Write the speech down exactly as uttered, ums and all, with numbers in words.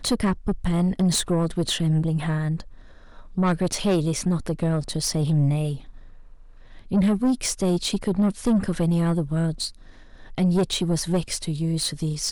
took up a pen and scrawled with trembling hand. Margaret Hale is not the girl to say him nay. In her weak state she could not think of any other words, and yet she was vexed to use these.